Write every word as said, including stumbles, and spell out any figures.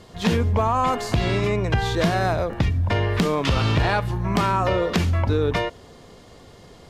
Jukebox sing and shout from a half a mile up the